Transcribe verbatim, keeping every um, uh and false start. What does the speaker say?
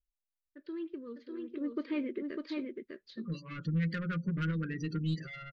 তা তুমি কি বলছো? মানে তুমি কোথায় যেতে চাচ্ছ? দেখো, আহ, তুমি একটা কথা খুব ভালো বলে যে তুমি